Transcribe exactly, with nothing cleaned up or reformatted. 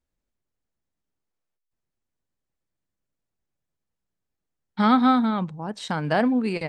हाँ हाँ हाँ, बहुत शानदार मूवी है।